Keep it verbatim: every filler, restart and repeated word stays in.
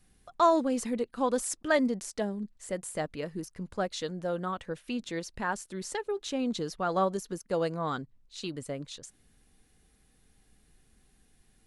always heard it called a splendid stone, said Sepia, whose complexion, though not her features, passed through several changes while all this was going on. She was anxious.